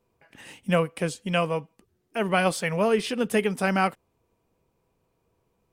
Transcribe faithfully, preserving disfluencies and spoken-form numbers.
You know, because, you know, the everybody else saying, well, he shouldn't have taken the timeout.